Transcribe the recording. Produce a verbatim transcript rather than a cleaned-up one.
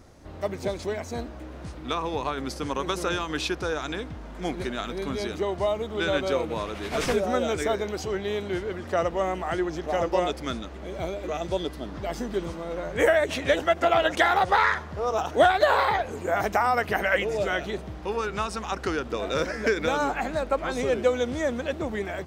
قبل كان شوي احسن؟ لا هو هاي مستمره بس ايام الشتاء يعني ممكن يعني تكون زين. الجو بارد ولا لين الجو بارد بس نتمنى الساده المسؤولين بالكهرباء معالي وزير الكهرباء راح نضل نتمنى راح نضل نتمنى. لا شو نقول لهم؟ ليش ليش بطلوا الكهرباء؟ ولا تعارك احنا عيد اكيد. هو لازم عركوا ويا الدوله. لا احنا طبعا هي الدوله منين من عندنا وبينا.